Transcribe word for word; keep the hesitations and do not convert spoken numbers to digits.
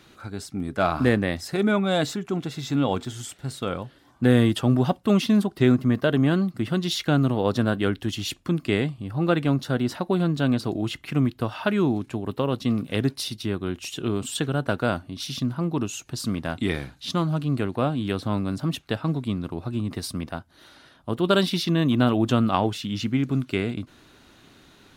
하겠습니다. 네네. 세 명의 실종자 시신을 어제 수습했어요. 네, 이 정부 합동 신속 대응팀에 따르면 그 현지 시간으로 어제 낮 열두 시 십 분께 이 헝가리 경찰이 사고 현장에서 오십 킬로미터 하류 쪽으로 떨어진 에르치 지역을 추, 수색을 하다가 이 시신 한 구를 수습했습니다. 예. 신원 확인 결과 이 여성은 삼십 대 한국인으로 확인이 됐습니다. 어, 또 다른 시신은 이날 오전 아홉 시 이십일 분께